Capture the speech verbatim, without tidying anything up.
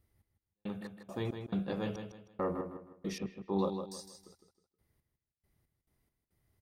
and coughing, and eventually reverberation collapsed.